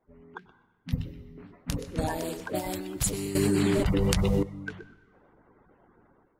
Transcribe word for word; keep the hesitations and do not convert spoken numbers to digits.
Like them too.